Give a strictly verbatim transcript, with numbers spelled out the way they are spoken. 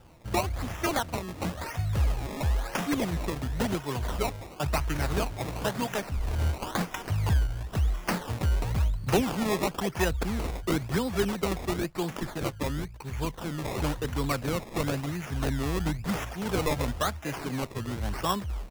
Donc il fait la politique. Une émission de bénévolention, un partenariat avec Radio Cassis. Bonjour à toutes et à tous, et bienvenue dans ce Feuilleton qui fait la politique, votre émission hebdomadaire qui analyse les mots, le discours et leur impact sur notre vivre ensemble.